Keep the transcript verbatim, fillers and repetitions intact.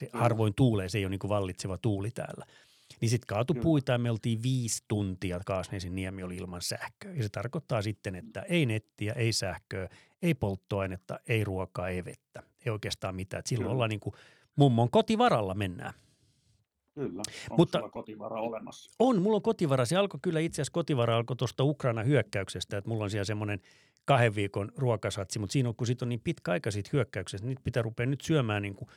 harvoin tuulee, se ei ole niin kuin vallitseva tuuli täällä. Niin sitten kaatui puita ja me oltiin viisi tuntia, Kaasnesin niemi oli ilman sähköä. Ja se tarkoittaa sitten, että ei nettiä, ei sähköä, ei polttoainetta, ei ruokaa, ei vettä. Ei oikeastaan mitään. Et silloin Kyllä. ollaan niin kuin mummon kotivaralla mennään. Kyllä. Onko Mutta, sulla kotivara olemassa? On, mulla on kotivara. Se alkoi kyllä itse asiassa kotivara alkoi tuosta Ukraina hyökkäyksestä, että mulla on siellä semmoinen kahden viikon ruokasatsi, mutta siinä on, kun siitä on niin pitkä aika siitä hyökkäyksestä, niin pitää rupea nyt syömään niin kuin